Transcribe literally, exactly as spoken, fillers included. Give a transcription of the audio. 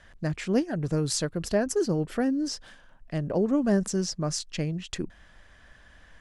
Naturally, under those circumstances, old friends and old romances must change too.